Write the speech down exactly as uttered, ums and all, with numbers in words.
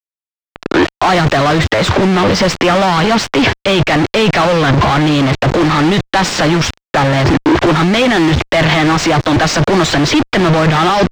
ajatella yhteiskunnallisesti ja laajasti, eikä, eikä ollenkaan niin, että kunhan nyt tässä just tälleen, kunhan meidän nyt perheen asiat on tässä kunnossa, niin sitten me voidaan auttaa